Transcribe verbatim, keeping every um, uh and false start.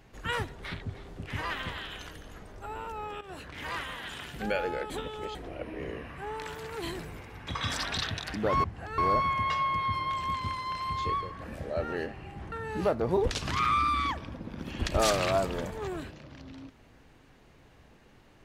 I'm about to go to the fishing library. You about to what? Check up on the library. You about to who? Oh, library.